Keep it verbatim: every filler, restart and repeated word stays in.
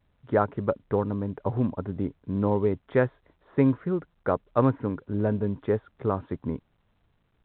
ꯌꯥꯈꯤꯕ tournament ꯑꯍꯨꯝ ꯑꯗꯨꯗꯤ Norway chess, Sinquefield ꯀꯞ ꯑꯃꯁꯨꯡ ꯂꯟꯗꯟ ꯆꯦꯁ ꯀ꯭ꯂꯥꯁꯤꯛꯅꯤ꯫